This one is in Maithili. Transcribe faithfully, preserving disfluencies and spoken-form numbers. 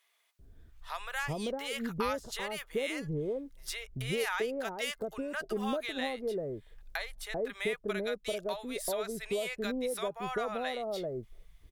हमरा ई देख आश्चर्य भेल जे एआई कतेक उन्नत भऽ गेल अछि। एहि क्षेत्र मे प्रगति अविश्वसनीय गति सँ भऽ रहल अछि।